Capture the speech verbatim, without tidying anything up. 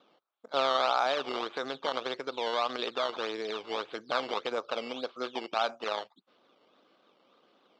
آه عادي، فاهم انت، انا كده كده ببقى بعمل ايداع زي زي في البنك وكده، والكلام من ده، الفلوس دي بتعدي يعني.